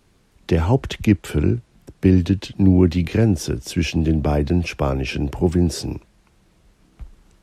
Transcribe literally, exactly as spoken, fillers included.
Der Hauptgipfel bildet nur die Grenze zwischen den beiden spanischen Provinzen.